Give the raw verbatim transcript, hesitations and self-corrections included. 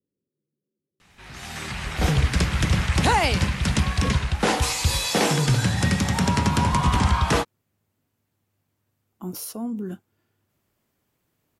Hey! Ensemble,